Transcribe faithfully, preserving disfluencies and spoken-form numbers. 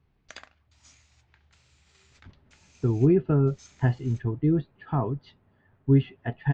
The river has introduced trout, which attract